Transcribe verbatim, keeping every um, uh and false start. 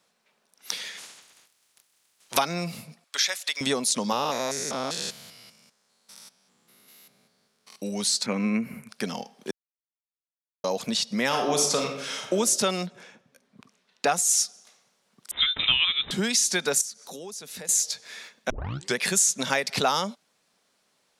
Wann beschäftigen wir uns normal? Ostern, genau. Auch nicht mehr Ostern. Ostern, das höchste, das große Fest der Christenheit, klar.